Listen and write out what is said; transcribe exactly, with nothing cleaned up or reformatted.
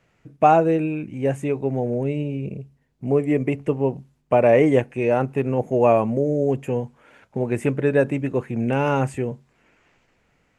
pádel y ha sido como muy, muy bien visto po- para ellas, que antes no jugaban mucho, como que siempre era típico gimnasio.